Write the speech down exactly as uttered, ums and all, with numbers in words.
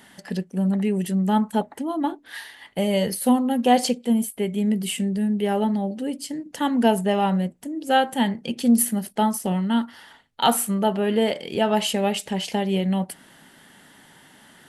kırıklığını bir ucundan tattım ama e, sonra gerçekten istediğimi düşündüğüm bir alan olduğu için tam gaz devam ettim. Zaten ikinci sınıftan sonra aslında böyle yavaş yavaş taşlar yerine oturdu.